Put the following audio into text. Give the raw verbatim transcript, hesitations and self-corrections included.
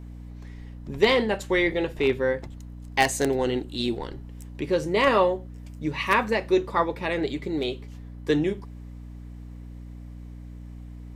then that's where you're going to favor S N one and E one. Because now you have that good carbocation that you can make. The new